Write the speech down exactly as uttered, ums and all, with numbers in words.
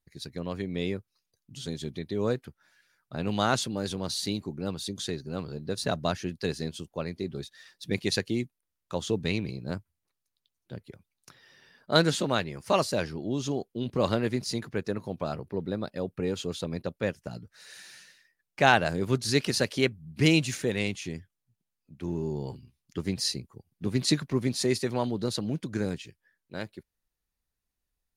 Aqui, isso aqui é o nove vírgula cinco, duzentos e oitenta e oito. Aí no máximo mais umas cinco gramas, cinco, seis gramas. Ele deve ser abaixo de trezentos e quarenta e dois. Se bem que esse aqui calçou bem em mim, né? Tá aqui, ó. Anderson Marinho. Fala, Sérgio. Uso um ProRunner vinte e cinco, pretendo comprar. O problema é o preço, o orçamento apertado. Cara, eu vou dizer que esse aqui é bem diferente do, do vinte e cinco. Do vinte e cinco para o vinte e seis teve uma mudança muito grande, né? Que